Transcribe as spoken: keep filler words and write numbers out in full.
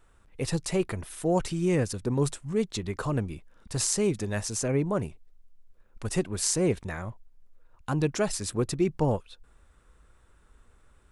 It had taken forty years of the most rigid economy to save the necessary money, but it was saved now, and the dresses were to be bought.